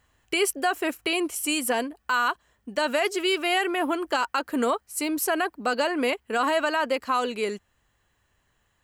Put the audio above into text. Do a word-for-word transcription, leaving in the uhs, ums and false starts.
टिस द fifteenth season आ the ways we where मे हुनका एखनो सिम्पसनक बगलमे रहयवला देखाओल गेल।